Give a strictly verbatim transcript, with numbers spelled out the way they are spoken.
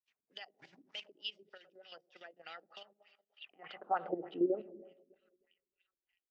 that make it easy for a journalist to write an article and to contact you.